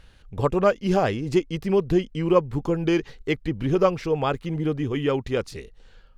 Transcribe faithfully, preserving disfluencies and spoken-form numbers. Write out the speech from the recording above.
ঘটনা ইহাই যে ইতিমধ্যেই ইউরোপ ভূখণ্ডের একটি বৃহদাংশ মার্কিন বিরোধী হইয়া উঠিয়াছে